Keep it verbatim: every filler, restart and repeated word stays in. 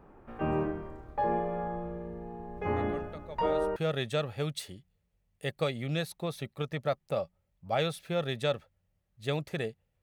Amarkantak biosphere reserve ହେଉଛି ଏକ UNESCO ସ୍ୱୀକୃତିପ୍ରାପ୍ତ ବାୟୋସ୍ଫିୟର ରିଜର୍ଭ ଯେଉଁଥିରେ